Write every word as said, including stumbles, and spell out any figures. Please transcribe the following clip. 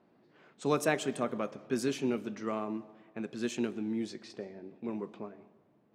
So let's actually talk about the position of the drum and the position of the music stand when we're playing.